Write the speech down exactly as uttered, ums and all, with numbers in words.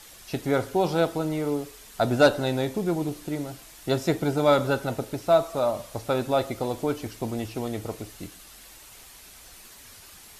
В четверг тоже я планирую. Обязательно и на ютубе будут стримы. Я всех призываю обязательно подписаться, поставить лайк и колокольчик, чтобы ничего не пропустить.